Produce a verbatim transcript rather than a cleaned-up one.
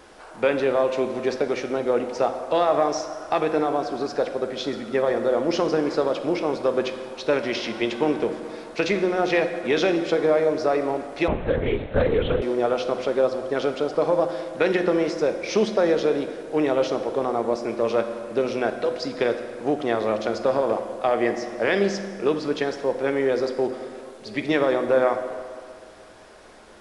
będzie walczył dwudziestego siódmego lipca o awans. Aby ten awans uzyskać, podopieczni Zbigniewa Jandera muszą zremisować, muszą zdobyć czterdzieści pięć punktów. W przeciwnym razie, jeżeli przegrają, zajmą piąte miejsce. Jeżeli Unia Leszno przegra z Włókniarzem Częstochowa, będzie to miejsce szóste, jeżeli Unia Leszno pokona na własnym torze drużynę Top Secret Włókniarza Częstochowa. A więc remis lub zwycięstwo premiuje zespół Zbigniewa Jandera